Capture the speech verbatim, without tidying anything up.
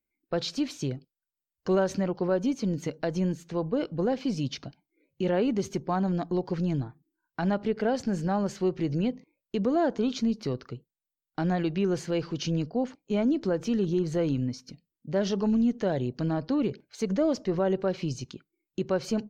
Почти все. Классной руководительницей одиннадцатого Б была физичка Ираида Степановна Луковнина. Она прекрасно знала свой предмет и была отличной теткой. Она любила своих учеников, и они платили ей взаимностью. Даже гуманитарии по натуре всегда успевали по физике, и по всем